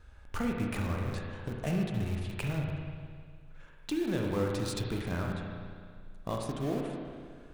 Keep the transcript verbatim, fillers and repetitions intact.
Pray be kind, and aid me if you can. Do you know where it is to be found? Asked the dwarf.